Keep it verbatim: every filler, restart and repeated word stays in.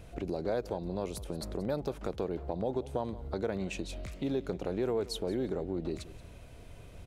предлагает вам множество инструментов, которые помогут вам ограничить или контролировать свою игровую деятельность.